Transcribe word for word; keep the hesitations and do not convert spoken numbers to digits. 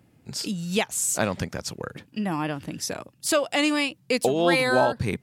Yes. I don't think that's a word. No, I don't think so. So anyway, it's old rare. Old wallpaper.